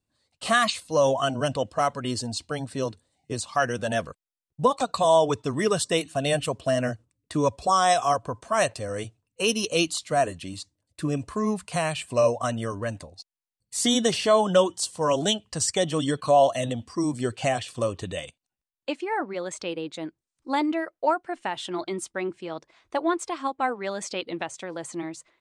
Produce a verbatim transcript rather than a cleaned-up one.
Cash flow on rental properties in Springfield is harder than ever. Book a call with the Real Estate Financial Planner to apply our proprietary eighty-eight strategies to improve cash flow on your rentals. See the show notes for a link to schedule your call and improve your cash flow today. If you're a real estate agent, lender, or professional in Springfield that wants to help our real estate investor listeners,